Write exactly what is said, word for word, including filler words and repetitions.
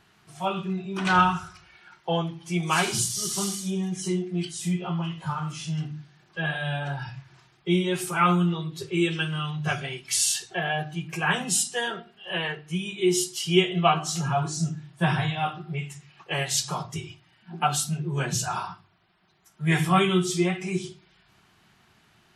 folgen ihm nach und die meisten von ihnen sind mit südamerikanischen äh, Ehefrauen und Ehemännern unterwegs. Äh, die kleinste, äh, die ist hier in Walzenhausen verheiratet mit äh, Scotty aus den U S A. Wir freuen uns wirklich,